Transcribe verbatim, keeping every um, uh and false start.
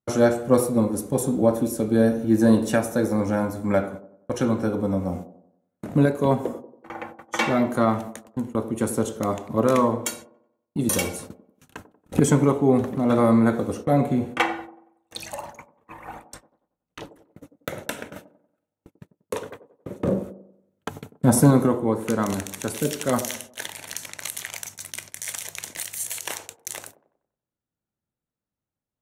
że w prosty, domowy sposób ułatwić sobie jedzenie ciastek, zanurzając w mleko. Potrzebne do tego będą nam mleko, szklanka, w przypadku ciasteczka Oreo i widelec. W pierwszym kroku nalewamy mleko do szklanki. W następnym kroku otwieramy ciasteczka.